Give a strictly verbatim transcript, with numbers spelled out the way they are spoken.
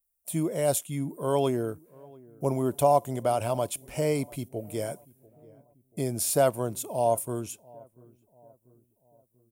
to ask you earlier when we were talking about how much pay people get in severance offers.